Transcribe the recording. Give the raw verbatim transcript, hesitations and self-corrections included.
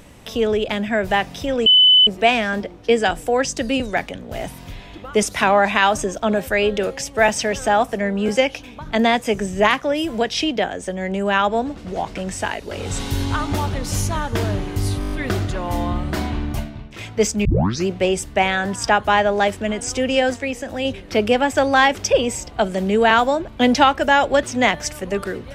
Keely and her Vakili band is a force to be reckoned with. This powerhouse is unafraid to express herself in her music, and that's exactly what she does in her new album, Walking Sideways. I'm walking sideways through the door. This New Jersey-based band stopped by the Life Minute Studios recently to give us a live taste of the new album and talk about what's next for the group.